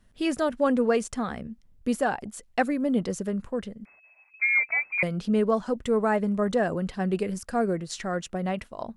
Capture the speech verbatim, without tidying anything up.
He is not one to waste time. Besides, every minute is of importance. And he may well hope to arrive in Bordeaux in time to get his cargo discharged by nightfall.